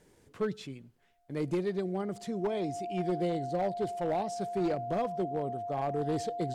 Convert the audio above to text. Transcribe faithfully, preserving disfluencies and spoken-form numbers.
preaching. And they did it in one of two ways. Either they exalted philosophy above the Word of God, or they exalted